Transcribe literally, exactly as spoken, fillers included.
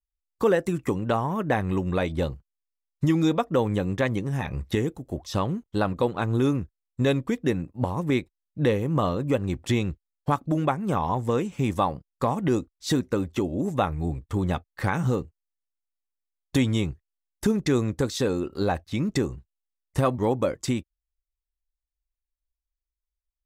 Có lẽ tiêu chuẩn đó đang lung lay dần. Nhiều người bắt đầu nhận ra những hạn chế của cuộc sống, làm công ăn lương, nên quyết định bỏ việc để mở doanh nghiệp riêng hoặc buôn bán nhỏ với hy vọng có được sự tự chủ và nguồn thu nhập khá hơn. Tuy nhiên, thương trường thực sự là chiến trường, theo Robert T.